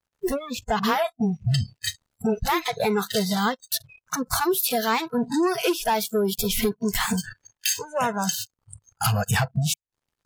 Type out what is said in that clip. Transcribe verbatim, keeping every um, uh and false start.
will ich behalten. Und dann hat er noch gesagt, du kommst hier rein und nur ich weiß, wo ich dich finden kann. So war das. Aber ihr habt nicht